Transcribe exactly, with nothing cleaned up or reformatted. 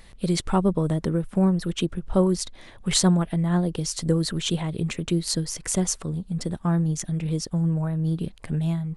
it is probable that the reforms which he proposed were somewhat analogous to those which he had introduced so successfully into the armies under his own more immediate command.